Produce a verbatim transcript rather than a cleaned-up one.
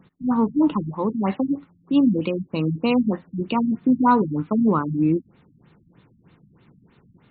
八號風琴好大風，煙霧地城啤核之間之交橫風橫雨